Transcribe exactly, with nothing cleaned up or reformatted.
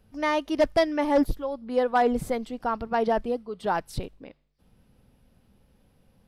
है कि रतन महल sloth beer wild century कहाँ पर पाई जाती है? गुजरात स्टेट में।